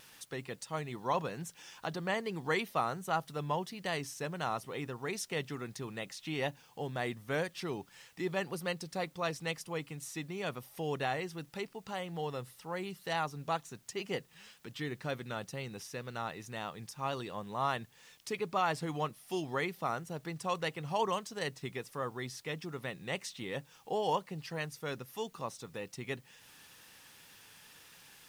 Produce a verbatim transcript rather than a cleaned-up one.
Speaker Tony Robbins are demanding refunds after the multi-day seminars were either rescheduled until next year or made virtual. The event was meant to take place next week in Sydney over four days, with people paying more than three thousand bucks a ticket. But due to COVID nineteen, the seminar is now entirely online. Ticket buyers who want full refunds have been told they can hold on to their tickets for a rescheduled event next year or can transfer the full cost of their ticket